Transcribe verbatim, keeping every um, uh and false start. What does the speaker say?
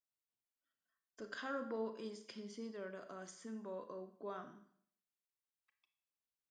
The caribou is considered a symbol of Guam.